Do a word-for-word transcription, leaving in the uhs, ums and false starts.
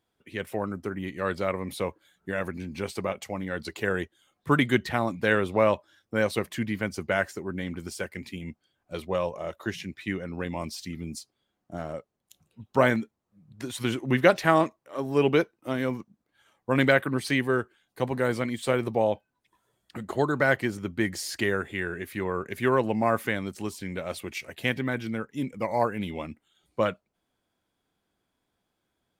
he had four hundred thirty-eight yards out of him. So you're averaging just about twenty yards a carry. Pretty good talent there as well. They also have two defensive backs that were named to the second team as well, uh, Christian Pugh and Raymond Stevens. Uh, Brian, th- so there's, we've got talent a little bit, uh, you know, running back and receiver, a couple guys on each side of the ball. A quarterback is the big scare here. If you're if you're a Lamar fan that's listening to us, which I can't imagine there in, there are anyone, but